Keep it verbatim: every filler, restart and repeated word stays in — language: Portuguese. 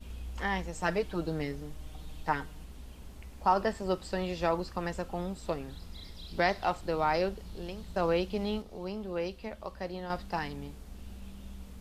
Ah, você sabe tudo mesmo. Tá. Qual dessas opções de jogos começa com um sonho? Breath of the Wild, Link's Awakening, Wind Waker, Ocarina of Time?